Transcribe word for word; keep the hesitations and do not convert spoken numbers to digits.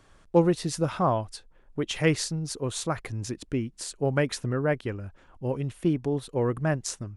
Or it is the heart, which hastens or slackens its beats, or makes them irregular, or enfeebles or augments them.